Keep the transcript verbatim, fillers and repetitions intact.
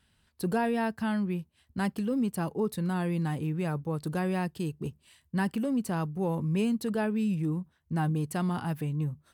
tụgharịa aka nri na kilomita otu narị na iri abụọ tụgharịa aka ekpe, na kilomita abụọ mee ntụgharị U na Maitama Avenue